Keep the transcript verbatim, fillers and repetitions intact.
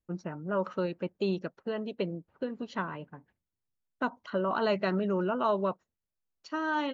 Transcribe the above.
คุณแชมป์เราเคยไปตีกับเพื่อนที่เป็นเพื่อนผู้ชายค่ะแบบทะเลาะอะไรกันไม่รู้แล้วเราแบบใช่